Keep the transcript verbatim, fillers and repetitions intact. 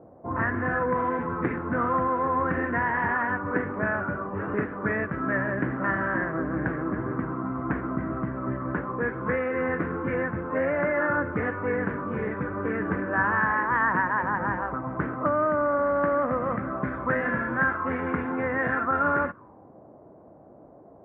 And there won't be snow in Africa. It's Christmas time. The greatest gift they'll get this gift is life. Oh, when nothing